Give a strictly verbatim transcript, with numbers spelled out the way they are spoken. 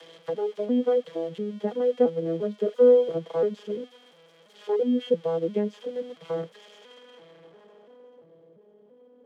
Have I ever told you that my governor was the Earl of Ardsley? So you should vote against him in the park.